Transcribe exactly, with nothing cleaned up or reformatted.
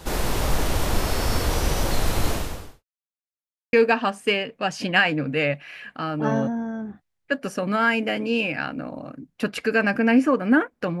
が発生はしないので、あの、あちょっとその間に、あの、貯蓄がなくなりそうだなと思